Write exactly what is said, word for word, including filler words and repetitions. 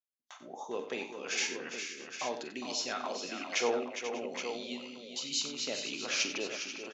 土赫贝格市是奥地利下奥地利州中维因基兴县的一个市镇。